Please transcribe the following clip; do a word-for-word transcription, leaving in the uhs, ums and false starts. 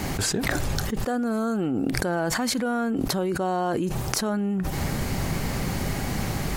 일단은 그러니까 사실은 저희가 이천